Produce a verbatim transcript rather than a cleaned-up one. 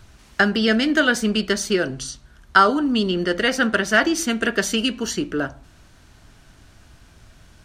Enviament de les invitacions, a un mínim de tres empresaris sempre que sigui possible.